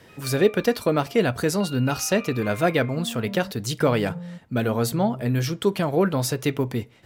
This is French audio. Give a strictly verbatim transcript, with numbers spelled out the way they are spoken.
Vous avez peut-être remarqué la présence de Narset et de la Vagabonde sur les cartes d'Ikoria. Malheureusement, elles ne jouent aucun rôle dans cette épopée.